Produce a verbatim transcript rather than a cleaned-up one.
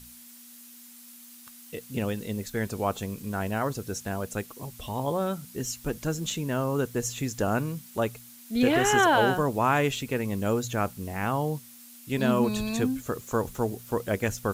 you know, in, in the experience of watching nine hours of this now, it's like, oh, Paula is, but doesn't she know that this she's done? Like, yeah. that this is over? Why is she getting a nose job now? You know, mm-hmm. to, to for, for, for, for, I guess, for